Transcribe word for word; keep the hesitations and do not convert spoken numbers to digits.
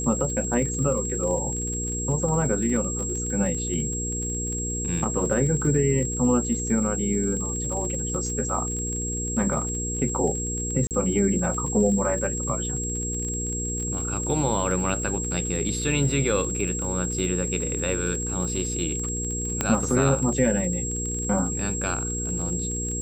まあ確かに退屈だろうけど、そもそもなんか授業の数少ないし、うん、あと大学で友達必要な理由のうちの大きな一つってさ、なんか結構テストに有利な過去問もらえたりとかあるじゃん。まあ過去問は俺もらったことないけど、一緒に授業を受ける友達いるだけでだいぶ楽しいし、あとさ、まあ、それは間違いないね。うん、なんかあの